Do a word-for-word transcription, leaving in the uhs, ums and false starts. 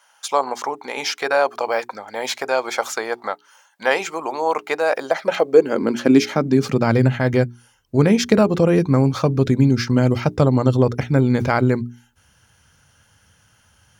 أصلًا المفروض نعيش كده بطبيعتنا، نعيش كده بشخصيتنا، نعيش بالأمور كده اللي إحنا حابينها، ما نخلّيش حد يفرض علينا حاجة، ونعيش كده بطريقتنا ونخبّط يمين وشمال، وحتى لمّا نغلط إحنا اللي نتعلّم.